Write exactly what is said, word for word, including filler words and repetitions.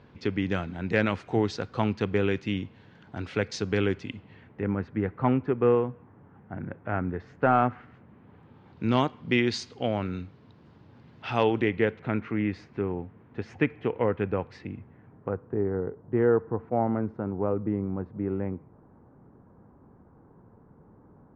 to be done. And then, of course, accountability and flexibility. They must be accountable, and um, the staff, not based on how they get countries to, to stick to orthodoxy, but their, their performance and well-being must be linked